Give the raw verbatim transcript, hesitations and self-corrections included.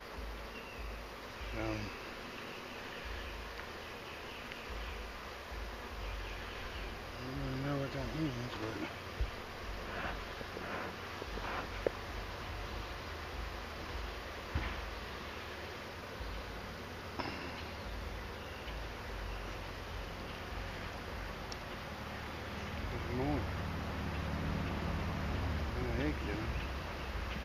Um, I don't really know what that means, but more. I hate that.